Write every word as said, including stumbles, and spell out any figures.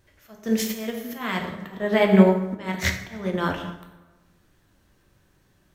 fod yn ffurf fer ar yr enw Merch Elinor.